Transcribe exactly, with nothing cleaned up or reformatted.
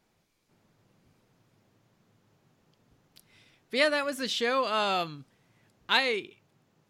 But yeah, that was the show. Um, I